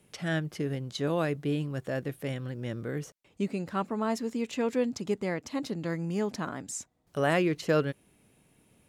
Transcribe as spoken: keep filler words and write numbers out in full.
time to enjoy being with other family members. You can compromise with your children to get their attention during meal times. Allow your children